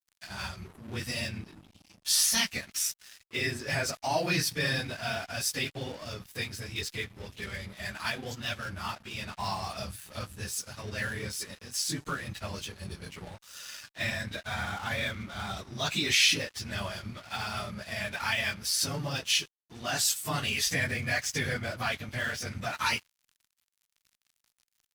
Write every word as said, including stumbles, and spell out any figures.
um, within seconds is has always been a, a staple of things that he is capable of doing, and I will never not be in awe of, of this hilarious, super intelligent individual. And uh, I am uh, lucky as shit to know him, um, and I am so much less funny standing next to him by comparison, but I